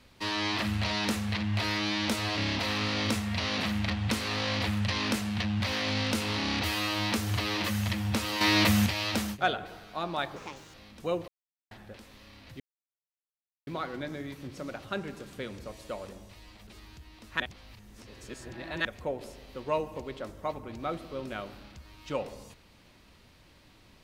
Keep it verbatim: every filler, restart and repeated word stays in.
Hello, I'm Michael. Well, you might remember me from some of the hundreds of films I've starred in. And of course, the role for which I'm probably most well known, Jaws.